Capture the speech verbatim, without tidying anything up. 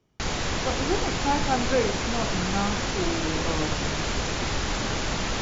But even if five hundred is not enough to um